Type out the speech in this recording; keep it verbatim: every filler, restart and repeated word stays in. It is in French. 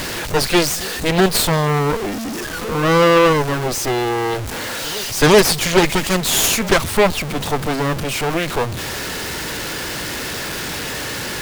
Parce qu'il montre son... Ouais, non mais c'est... C'est vrai, si tu joues avec quelqu'un de super fort, tu peux te reposer un peu sur lui, quoi.